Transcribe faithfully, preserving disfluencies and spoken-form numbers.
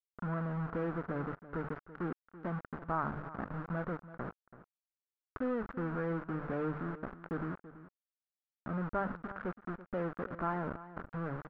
Morning David laid his sprig of fruit gently by at his mother's plate. Two or three rosy daisies at Kitty, and a bunch of Christie's favorite violets at hers.